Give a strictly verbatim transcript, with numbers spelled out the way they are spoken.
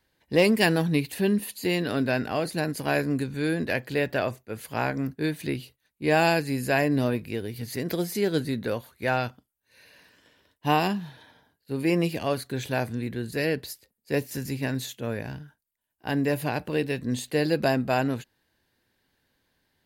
Lenker, noch nicht fünfzehn und an Auslandsreisen gewöhnt, erklärte auf Befragen höflich, ja, sie sei neugierig, es interessiere sie doch, ja. H., so wenig ausgeschlafen wie du selbst, setzte sich ans Steuer. An der verabredeten Stelle beim Bahnhof